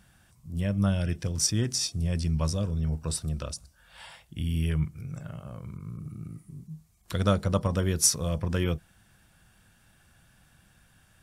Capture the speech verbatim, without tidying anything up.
Ни одна ритейл-сеть, ни один базар он ему просто не даст. И когда, когда продавец продает